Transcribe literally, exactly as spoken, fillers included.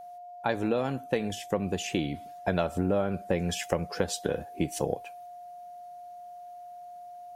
I've learned things from the sheep, and I've learned things from Krista, he thought.